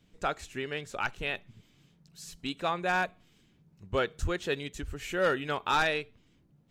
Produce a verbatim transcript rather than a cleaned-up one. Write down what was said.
TikTok streaming, so I can't speak on that. But Twitch and YouTube for sure. You know, I